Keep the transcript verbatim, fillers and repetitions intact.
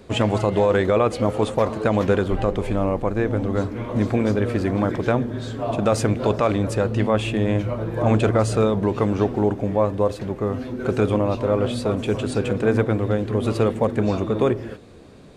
Și am fost a doua oară egalați, mi-a fost foarte teamă de rezultatul final al partidei, pentru că din punct de vedere fizic nu mai puteam, ce dasem total inițiativa și am încercat să blocăm jocul lor cumva, doar să ducă către zona laterală și să încerce să centreze, pentru că introduseseră foarte mulți jucători.